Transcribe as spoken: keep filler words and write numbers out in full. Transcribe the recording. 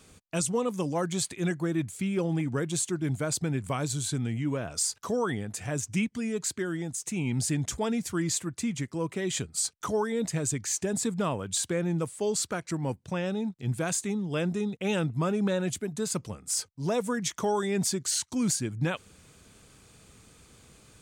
As one of the largest integrated fee-only registered investment advisors in the U S, Corient has deeply experienced teams in twenty-three strategic locations. Corient has extensive knowledge spanning the full spectrum of planning, investing, lending, and money management disciplines. Leverage Corient's exclusive network.